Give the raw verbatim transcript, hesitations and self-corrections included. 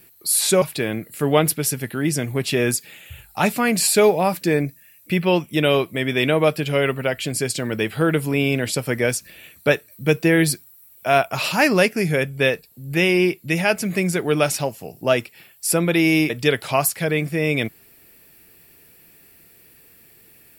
so often for one specific reason, which is I find so often people, you know, maybe they know about the Toyota production system or they've heard of lean or stuff like this, but but there's a, a high likelihood that they they had some things that were less helpful. Like somebody did a cost cutting thing and